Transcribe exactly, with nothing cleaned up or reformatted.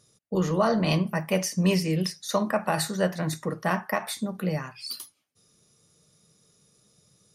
Usualment aquests míssils són capaços de transportar caps nuclears.